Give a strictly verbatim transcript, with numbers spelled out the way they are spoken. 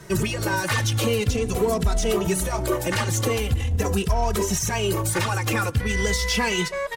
And realize that you can't change the world by changing yourself. And understand that we all just the same. So when I count to three, let's change.